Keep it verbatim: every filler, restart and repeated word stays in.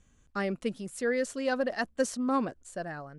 I am thinking seriously of it at this moment, said Alan.